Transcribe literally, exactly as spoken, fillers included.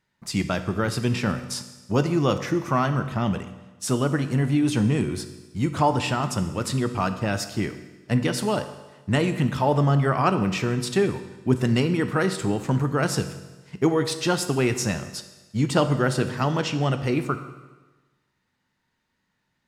To you by Progressive Insurance. Whether you love true crime or comedy, celebrity interviews or news, you call the shots on what's in your podcast queue. And guess what? Now you can call them on your auto insurance too, with the Name Your Price tool from Progressive. It works just the way it sounds. You tell Progressive how much you want to pay for